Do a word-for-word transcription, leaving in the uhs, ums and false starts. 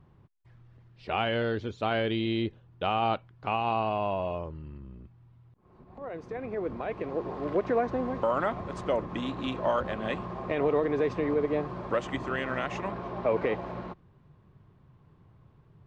Shire Society dot com. Alright, I'm standing here with Mike, and what's your last name, Mike? Berna. It's spelled B E R N A. And what organization are you with again? Rescue three International. Okay.